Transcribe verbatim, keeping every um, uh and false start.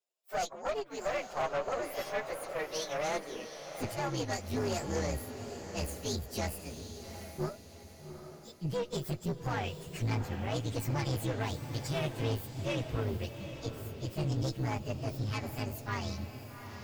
Like, what did we learn, Palmer? What was the purpose for being around here? So tell me about Juliette Lewis and Steve Justin. Well, it's a two-part conundrum, right? Because one is, you're right, the character is very poorly written. It's, it's an enigma that doesn't have a satisfying